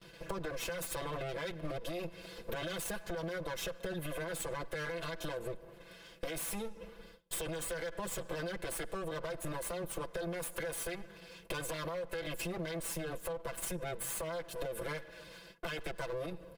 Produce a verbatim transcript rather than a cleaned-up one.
de chasse selon les règles, mais bien de l'encerclement d'un cheptel vivant sur un terrain enclavé. Ainsi, ce ne serait pas surprenant que ces pauvres bêtes innocentes soient tellement stressées qu'elles en meurent terrifiées, même si elles font partie des dix cerfs qui devraient être épargnés.